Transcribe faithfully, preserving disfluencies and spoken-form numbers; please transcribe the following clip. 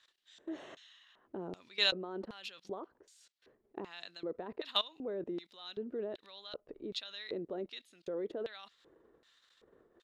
Uh, we get a montage of locks, uh, and then we're back at home where the blonde and brunette roll up each other in blankets and throw each other off.